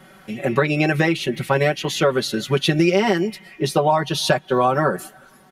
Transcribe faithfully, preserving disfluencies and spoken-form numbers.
and bringing innovation to financial services, which in the end is the largest sector on earth.